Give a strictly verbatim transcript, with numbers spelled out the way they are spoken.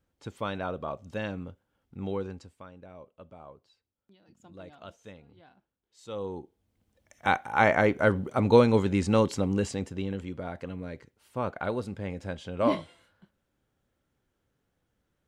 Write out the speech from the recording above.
to find out about them more than to find out about yeah, like, something like else. a thing. Yeah. So I, I, I, I'm going over these notes and I'm listening to the interview back and I'm like, fuck, I wasn't paying attention at all.